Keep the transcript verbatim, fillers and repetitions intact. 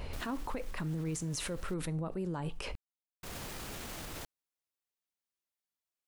How quick come the reasons for proving what we like?